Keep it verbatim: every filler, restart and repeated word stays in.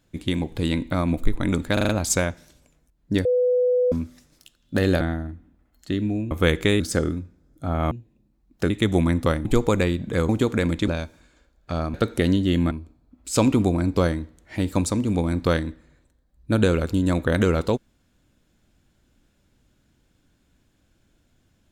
kia một thời gian uh, một cái khoảng đường khá là xa. Nhưng đây là chỉ muốn về cái sự uh, từ cái vùng an toàn. Chốt ở đây đều chốt ở đây mà chứ là uh, tất cả những gì mà sống trong vùng an toàn hay không sống trong vùng an toàn nó đều là như nhau cả, đều là tốt.